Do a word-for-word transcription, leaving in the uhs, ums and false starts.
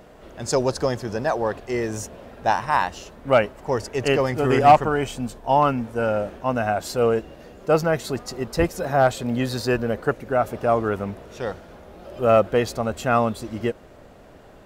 And so what's going through the network is that hash. Right. Of course, it's it, going through the operations on the on the hash. So it doesn't actually. T it takes the hash and uses it in a cryptographic algorithm. Sure. Uh, based on the challenge that you get